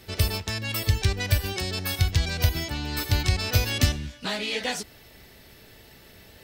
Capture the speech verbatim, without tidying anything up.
Maria das